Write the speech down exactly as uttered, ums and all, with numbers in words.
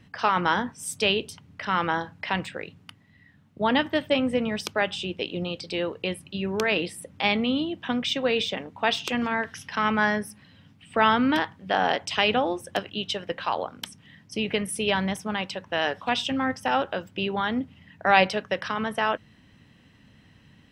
comma, state, comma, country. One of the things in your spreadsheet that you need to do is erase any punctuation, question marks, commas, from the titles of each of the columns. So you can see on this one I took the question marks out of B one, or I took the commas out.